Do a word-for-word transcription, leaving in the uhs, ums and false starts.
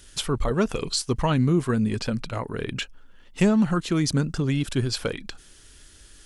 As for Pirithous, the prime mover in the attempted outrage, him Hercules meant to leave to his fate.